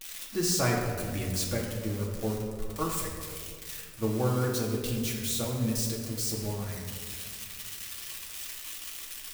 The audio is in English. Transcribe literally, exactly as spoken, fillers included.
This disciple could be expected to report perfectly the words of a teacher so mystically sublime.